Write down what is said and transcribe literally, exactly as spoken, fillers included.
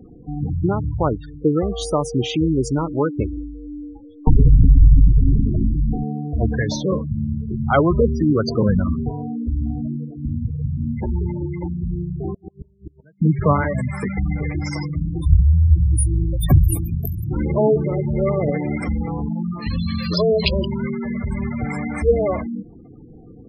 Not quite. The ranch sauce machine was not working. Okay, so I will go see what's going on. Let me try and fix this. Oh my god. Oh my god.